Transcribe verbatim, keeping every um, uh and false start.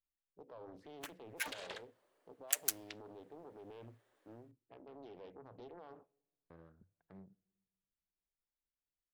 Nó cầu xin cái sự giúp đỡ, lúc đó thì một người cứng một người mềm. Ừ, em em nghĩ vậy cũng hợp lý đúng không? Ờ, anh